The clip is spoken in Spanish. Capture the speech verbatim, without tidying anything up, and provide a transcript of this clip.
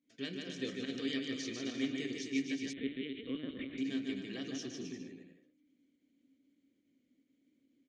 Plantas de ornato hay aproximadamente doscientas especies, todas de clima templado subhúmedo.